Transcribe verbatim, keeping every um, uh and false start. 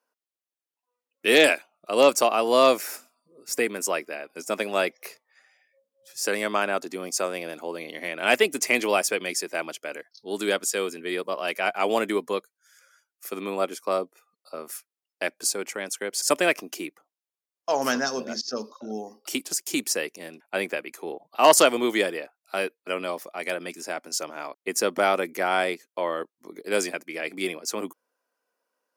Yeah, I love ta- I love statements like that. There's nothing like setting your mind out to doing something and then holding it in your hand. And I think the tangible aspect makes it that much better. We'll do episodes and video, but like I, I want to do a book for the Moonlighters Club of episode transcripts, something I can keep. Oh man, that would be so cool. Keep just a keepsake, and I think that'd be cool. I also have a movie idea. I, I don't know if I got to make this happen somehow. It's about a guy, or it doesn't have to be a guy. It can be anyone. Someone who